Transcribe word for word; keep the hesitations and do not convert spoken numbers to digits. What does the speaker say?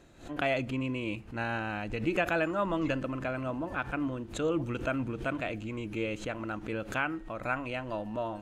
kayak gini nih. Nah, jadi kalian ngomong dan teman kalian ngomong akan muncul bulutan-bulutan kayak gini guys, yang menampilkan orang yang ngomong.